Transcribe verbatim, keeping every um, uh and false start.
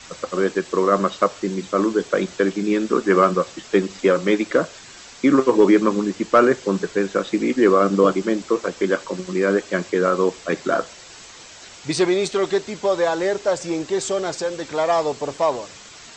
a través del programa SAPTI Mi Salud está interviniendo, llevando asistencia médica, y los gobiernos municipales con defensa civil llevando alimentos a aquellas comunidades que han quedado aisladas. Viceministro, ¿qué tipo de alertas y en qué zonas se han declarado, por favor?